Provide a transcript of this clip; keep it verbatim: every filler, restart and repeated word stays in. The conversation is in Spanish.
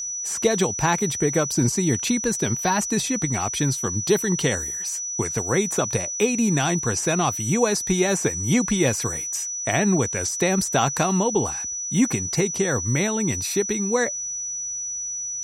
Schedule package pickups and see your cheapest and fastest shipping options from different carriers, with rates up to eighty-nine percent off U S P S and U P S rates. And with the Stamps dot com mobile app, you can take care of mailing and shipping where